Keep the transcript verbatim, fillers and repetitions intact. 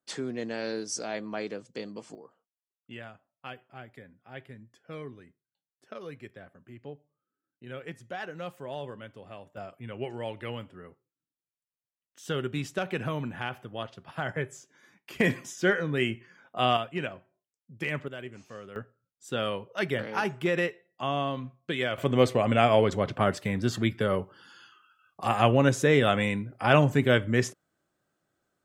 tune in as I might have been before. Yeah, I, I can I can totally, totally get that from people. You know, it's bad enough for all of our mental health that, you know, what we're all going through. So to be stuck at home and have to watch the Pirates can certainly, uh, you know, damper that even further. So again, right. I get it. Um, but yeah, for the most part, I mean, I always watch the Pirates games. This week, though, I, I want to say, I mean, I don't think I've missed